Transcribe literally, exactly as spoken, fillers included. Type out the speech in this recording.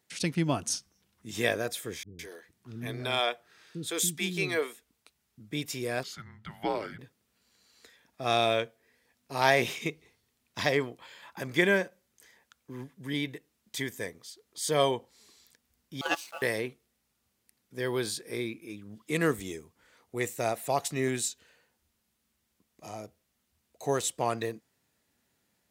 interesting few months. Yeah, that's for sure. And uh, so speaking of B T S and Divide, uh, I, I, I'm gonna read two things. So yesterday there was a, a interview with uh, Fox News uh, correspondent